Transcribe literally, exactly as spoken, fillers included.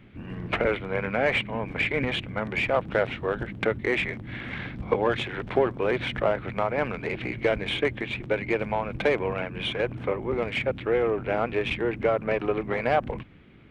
President of the International, a machinist, a member of Shopcrafts Workers, took issue. But Wirtz has reported belief the strike was not imminent. If he's got any secrets, he better get them on the table, Ramsey said. For we're going to shut the railroad down just sure as God made little green apples.